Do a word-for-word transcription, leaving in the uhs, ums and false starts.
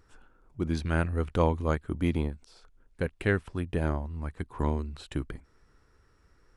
with his manner of dog-like obedience, got carefully down like a crone stooping.